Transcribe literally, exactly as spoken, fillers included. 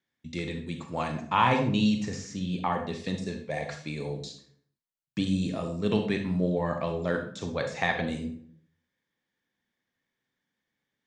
did in week one. I need to see our defensive backfields be a little bit more alert to what's happening